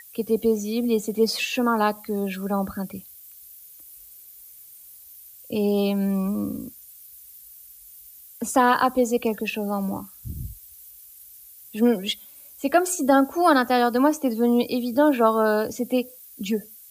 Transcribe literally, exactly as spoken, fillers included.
qui était paisible et c'était ce chemin-là que je voulais emprunter. Et hum, ça a apaisé quelque chose en moi. Je me, je, c'est comme si d'un coup, à l'intérieur de moi, c'était devenu évident, genre, euh, c'était Dieu.